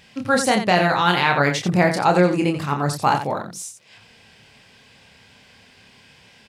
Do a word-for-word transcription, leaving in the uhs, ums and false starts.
percent better on average compared to other leading commerce platforms.